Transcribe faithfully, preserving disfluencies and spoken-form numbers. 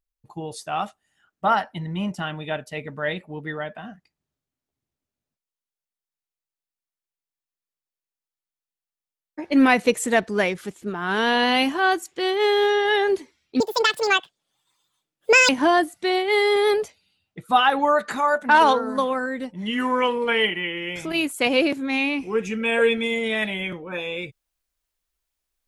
cool stuff. But in the meantime, we got to take a break. We'll be right back. In my fix-it-up life with my husband. You need to sing back to me, Mark. My husband. If I were a carpenter. Oh, Lord. And you were a lady. Please save me. Would you marry me anyway?